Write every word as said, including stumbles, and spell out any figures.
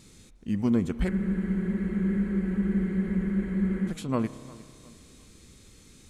이분은 이제 팩 섹셔널리